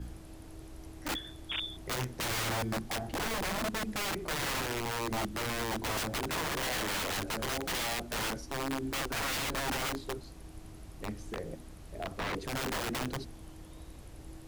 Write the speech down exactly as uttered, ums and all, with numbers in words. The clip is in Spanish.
Este, aprovechando los alimentos